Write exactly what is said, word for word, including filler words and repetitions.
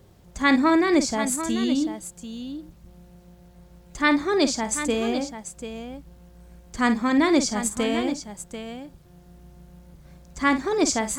تنها ننشستی؟ تنها نشسته؟ تنها ننشسته؟ تنها نشسته؟